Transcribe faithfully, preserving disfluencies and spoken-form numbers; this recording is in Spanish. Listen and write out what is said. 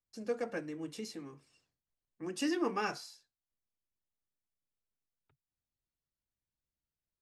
Siento que aprendí muchísimo, muchísimo más.